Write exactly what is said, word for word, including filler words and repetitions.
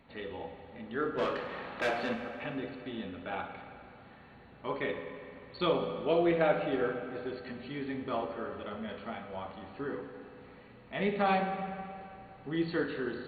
table. In your book, that's in Appendix B in the back. Okay, so what we have here is this confusing bell curve that I'm going to try and walk you through. Anytime researchers